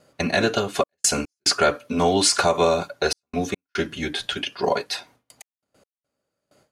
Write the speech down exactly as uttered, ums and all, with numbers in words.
An editor for Essence described Knowles' cover as a moving tribute to Detroit.